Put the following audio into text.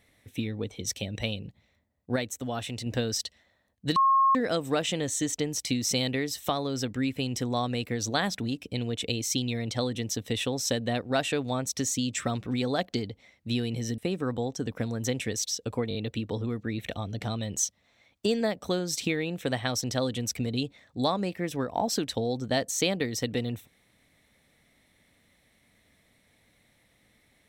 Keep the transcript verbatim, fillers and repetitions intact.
interfere with his campaign. Writes the Washington Post, the of Russian assistance to Sanders follows a briefing to lawmakers last week in which a senior intelligence official said that Russia wants to see Trump reelected, viewing his favorable to the Kremlin's interests, according to people who were briefed on the comments. In that closed hearing for the House Intelligence Committee, lawmakers were also told that Sanders had been informed